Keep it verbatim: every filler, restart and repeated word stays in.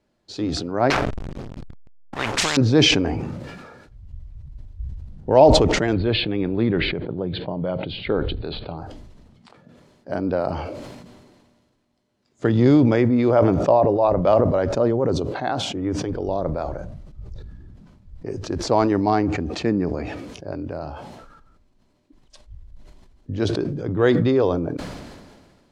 season, right? Transitioning. We're also transitioning in leadership at Lakes Palm Baptist Church at this time. And uh, for you, maybe you haven't thought a lot about it, but I tell you what, as a pastor, you think a lot about it. It's, it's on your mind continually. And uh, just a, a great deal. And